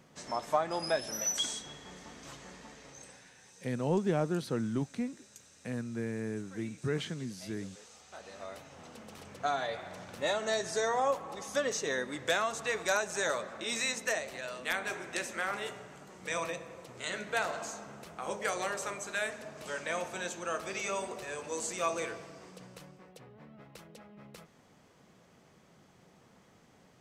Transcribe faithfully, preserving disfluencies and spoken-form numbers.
My final measurements. And all the others are looking, and uh, the impression is... Uh... All right, now on that zero, we finish here. We balanced it, we got zero. Easy as that, yo. Now that we dismounted, mounted, and balanced, I hope y'all learned something today. We're now finished with our video, and we'll see y'all later.